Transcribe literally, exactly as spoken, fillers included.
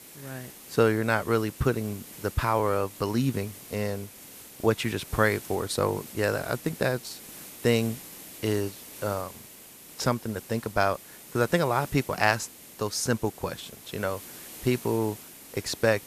Right. So you're not really putting the power of believing in what you just prayed for. So yeah, that, I think that's thing is um, something to think about, because I think a lot of people ask those simple questions. You know, people expect